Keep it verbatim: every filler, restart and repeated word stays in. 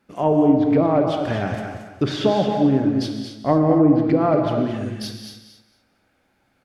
always God's path. The soft winds aren't always God's winds.